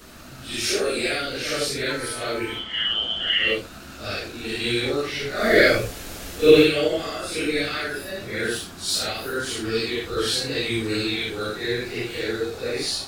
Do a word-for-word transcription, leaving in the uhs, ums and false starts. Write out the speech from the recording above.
Detroit, yeah, the trusted Empress probably of uh, New York, Chicago. Building in Omaha, so to get higher than here's Souther's a really good person, they do really good work there to take care of the place.